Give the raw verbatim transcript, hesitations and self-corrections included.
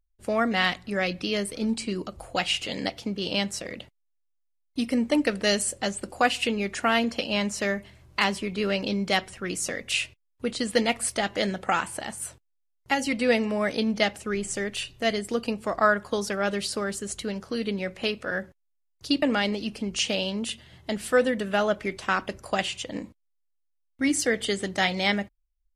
Format your ideas into a question that can be answered. You can think of this as the question you're trying to answer as you're doing in-depth research, which is the next step in the process. As you're doing more in-depth research, that is, looking for articles or other sources to include in your paper, keep in mind that you can change and further develop your topic question. Research is a dynamic